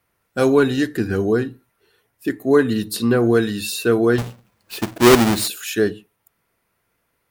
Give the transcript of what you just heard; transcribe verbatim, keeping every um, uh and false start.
Awal yekk d away, tikwal yettnawal yessaway, tikwal yessefcay.